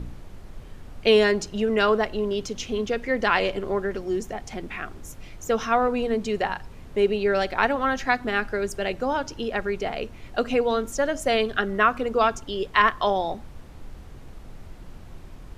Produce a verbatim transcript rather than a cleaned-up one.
and you know that you need to change up your diet in order to lose that ten pounds. So how are we going to do that? Maybe you're like, I don't want to track macros, but I go out to eat every day. Okay, well, instead of saying I'm not going to go out to eat at all,